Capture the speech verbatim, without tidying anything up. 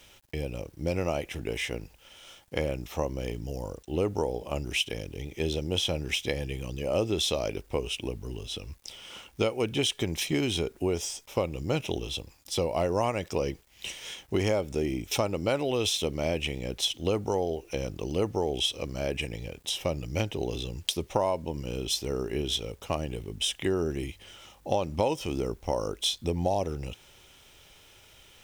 in a Mennonite tradition and from a more liberal understanding is a misunderstanding on the other side of post-liberalism that would just confuse it with fundamentalism. So ironically, we have the fundamentalists imagining it's liberal and the liberals imagining it's fundamentalism. The problem is there is a kind of obscurity on both of their parts. The modernists